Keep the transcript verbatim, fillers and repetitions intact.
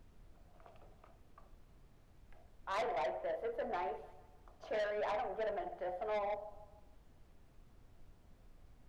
I like this. It's a nice cherry. I don't get a medicinal